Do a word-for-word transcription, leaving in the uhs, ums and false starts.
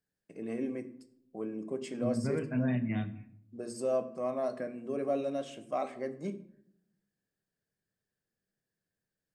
الهلمت والكوتشي اللي هو من باب السيفتي. الامان يعني. بالظبط، وانا كان دوري بقى اللي انا اشرف بقى على الحاجات دي.